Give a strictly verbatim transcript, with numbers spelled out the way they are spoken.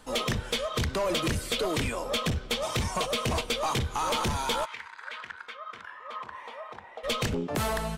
Dolby Studio.